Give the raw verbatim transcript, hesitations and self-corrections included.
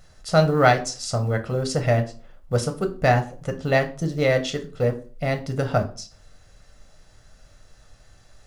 To the right, somewhere close ahead, was a footpath that led to the edge of the cliff and to the hut.